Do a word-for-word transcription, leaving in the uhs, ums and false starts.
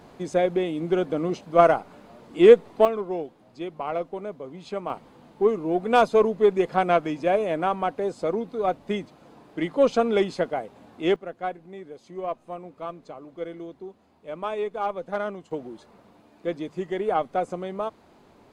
સાહેબે ઇન્દ્રધનુષ દ્વારા એક પણ રોગ જે બાળકોને ભવિષ્યમાં કોઈ રોગના સ્વરૂપે દેખા ના દઈ જાય એના માટે શરૂઆતથી જ પ્રિકોશન લઈ શકાય એ પ્રકારની રસીઓ આપવાનું કામ ચાલુ કરેલું હતું. એમાં એક આ વધારાનું છોગું છે કે જેથી કરી આવતા સમયમાં